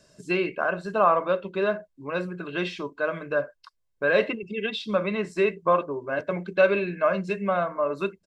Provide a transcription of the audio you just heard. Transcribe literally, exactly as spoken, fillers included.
زيت، عارف زيت العربيات وكده، بمناسبه الغش والكلام من ده. فلقيت ان في غش ما بين الزيت برضو، يعني انت ممكن تقابل نوعين زيت ما ما زيت